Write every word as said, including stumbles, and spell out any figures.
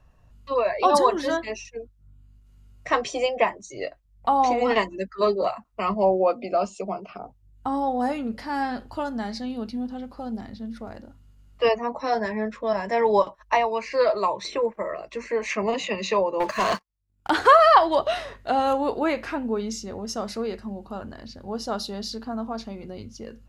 对，因为我之前是看《披荆斩棘》，哦，《披荆斩棘》的哥哥，然后我比较喜欢他。哦，我还以为你看《快乐男生》，因为我听说他是《快乐男生》出来的。对他快乐男生出来，但是我哎呀，我是老秀粉了，就是什么选秀我都看。啊，我呃，我我也看过一些，我小时候也看过《快乐男生》，我小学是看到华晨宇那一届的。